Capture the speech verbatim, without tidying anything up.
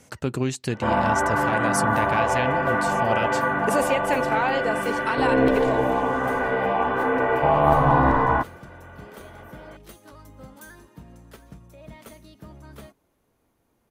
begrüßte die erste Freilassung der Geiseln und fordert: Es ist jetzt zentral, dass sich alle an die getroffen.